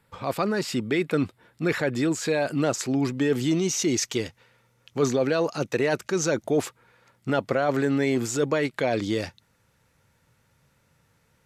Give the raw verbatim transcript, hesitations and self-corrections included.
Афанасий Бейтон находился на службе в Енисейске, возглавлял отряд казаков, направленный в Забайкалье.